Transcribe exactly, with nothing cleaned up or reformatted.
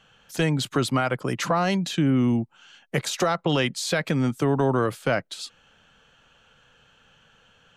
things prismatically, trying to extrapolate second and third order effects